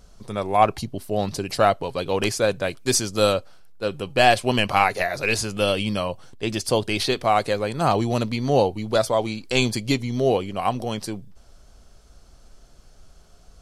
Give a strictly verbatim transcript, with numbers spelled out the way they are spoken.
something that a lot of people fall into the trap of. Like, oh, they said like this is the the, the Bash Women podcast, or this is the, you know, they just talk they shit podcast. Like, nah, we want to be more. We that's why we aim to give you more. You know, I'm going to